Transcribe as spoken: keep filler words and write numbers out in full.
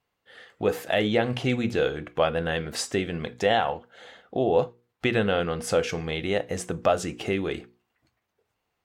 with a young Kiwi dude by the name of Stephen McDowell, or better known on social media as the Buzzy Kiwi.